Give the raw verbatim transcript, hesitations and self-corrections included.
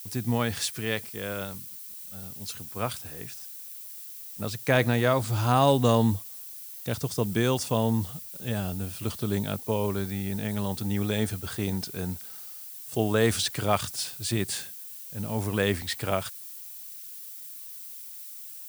wat dit mooie gesprek uh, uh, ons gebracht heeft. En als ik kijk naar jouw verhaal, dan krijg ik toch dat beeld van ja, de vluchteling uit Polen die in Engeland een nieuw leven begint en vol levenskracht zit en overlevingskracht.